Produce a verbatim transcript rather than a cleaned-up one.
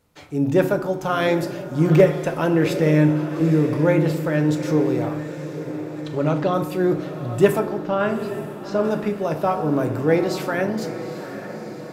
In difficult times, you get to understand who your greatest friends truly are. When I've gone through difficult times, some of the people I thought were my greatest friends